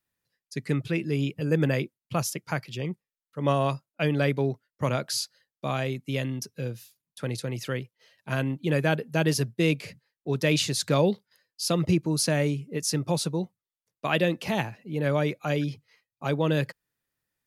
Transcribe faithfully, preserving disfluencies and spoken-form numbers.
to completely eliminate plastic packaging from our own label products by the end of twenty twenty-three. And, you know, that that is a big, audacious goal. Some people say it's impossible, but I don't care. You know, I I I want to